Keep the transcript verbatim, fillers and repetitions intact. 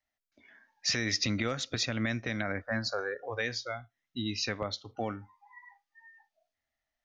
Se distinguió especialmente en la defensa de Odesa y Sebastopol.